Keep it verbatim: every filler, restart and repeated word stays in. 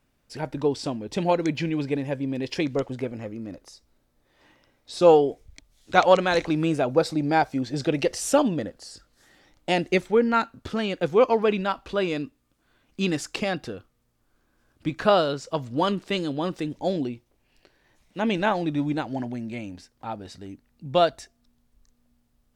So you have to go somewhere. Tim Hardaway Junior was getting heavy minutes. Trey Burke was getting heavy minutes. So that automatically means that Wesley Matthews is going to get some minutes. And if we're not playing, if we're already not playing Enes Kanter because of one thing and one thing only, I mean, not only do we not want to win games, obviously, but